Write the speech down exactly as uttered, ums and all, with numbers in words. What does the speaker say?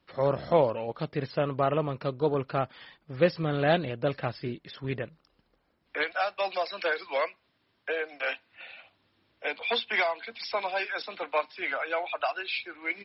xoor-xoor oo ka tirsan baarlamanka gobolka Westmanland ee dalkaasi Sweden. aad baad mahadsantahay Ridwan. xusbiga aan ka tirsanahay ee Center Party-ga ayaa waxa dhacday shirweyne